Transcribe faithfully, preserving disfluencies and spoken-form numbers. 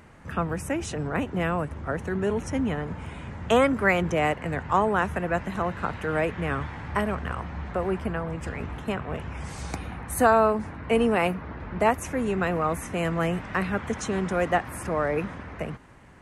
Conversation right now with Arthur Middleton Young and Granddad, and they're all laughing about the helicopter right now. I don't know, but we can only dream, can't we? So anyway, that's for you, my Wells family. I hope that you enjoyed that story. Thank you.